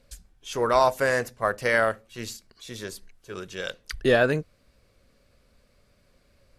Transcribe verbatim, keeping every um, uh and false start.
short offense, parterre. She's she's just too legit. Yeah, I think